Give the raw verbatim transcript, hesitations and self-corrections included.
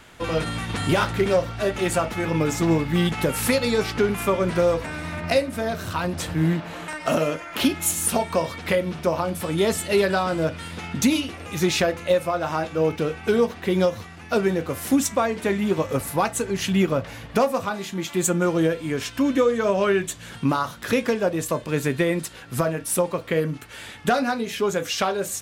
Ja Kinder is dat weer mal so wie de Feriestündferende enwer Handhü äh, Kidszocker kennt der Hand ver Yes Eierlane, die sich halt evalle halt Leute Öhrkinger wenige Fußball liere Watze liere. Dafür habe ich mich diese Mörie ihr Studio geholt. Marc Krickel, das ist der Präsident von dem Soccercamp. Dann habe ich Josef Schalles